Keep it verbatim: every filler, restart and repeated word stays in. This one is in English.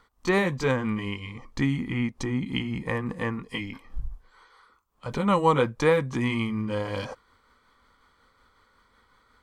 Dedenne. D E D E N N E. I don't know what a dedenne... Uh,